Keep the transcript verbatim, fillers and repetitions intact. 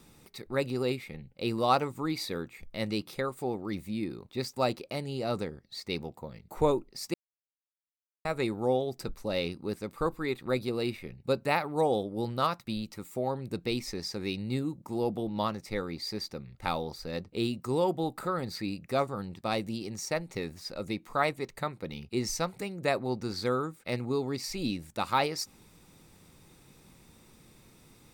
regulation, a lot of research, and a careful review, just like any other stablecoin. Quote, stablecoins have a role to play with appropriate regulation, but that role will not be to form the basis of a new global monetary system, Powell said. A global currency governed by the incentives of a private company is something that will deserve and will receive the highest